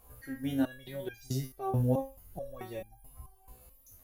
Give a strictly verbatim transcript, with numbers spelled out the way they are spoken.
culmine à un million de visites par mois en moyenne.